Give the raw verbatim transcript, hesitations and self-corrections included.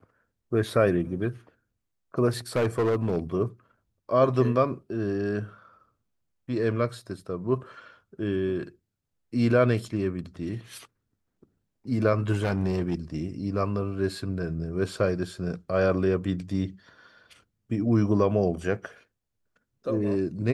vesaire gibi klasik sayfaların olduğu. Okey. Ardından e, bir emlak sitesi tabii bu. E, ilan ekleyebildiği, ilan düzenleyebildiği, ilanların resimlerini vesairesini ayarlayabildiği bir uygulama olacak. E, Tamam. Ne